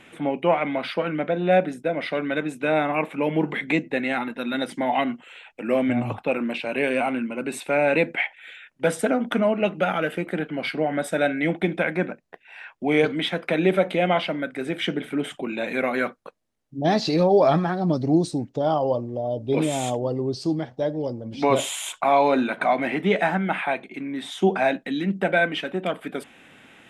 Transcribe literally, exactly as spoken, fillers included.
في موضوع مشروع الملابس ده. مشروع الملابس ده انا عارف اللي هو مربح جدا يعني، ده اللي انا اسمعه عنه، اللي هو من اه. اكتر المشاريع يعني الملابس فيها ربح. بس انا ممكن اقول لك بقى على فكرة مشروع مثلا يمكن تعجبك، ومش هتكلفك ياما عشان ما تجازفش بالفلوس كلها. ايه رأيك؟ ماشي، ايه هو اهم حاجه؟ مدروس وبتاع ولا الدنيا بص ولا السوق محتاجه ولا مش لا؟ بص اقول لك، اه ما هي دي اهم حاجه، ان السوق هل- اللي انت بقى مش هتتعب في تسويق.